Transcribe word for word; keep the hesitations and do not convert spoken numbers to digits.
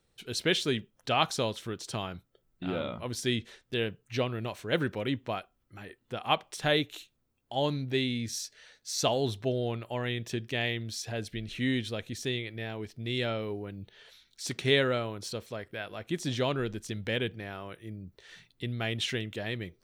especially Dark Souls for its time. Yeah. Um, obviously, they're genre not for everybody, but mate, the uptake on these Soulsborne-oriented games has been huge. Like, you're seeing it now with Nioh and Sekiro and stuff like that. Like, it's a genre that's embedded now in in mainstream gaming.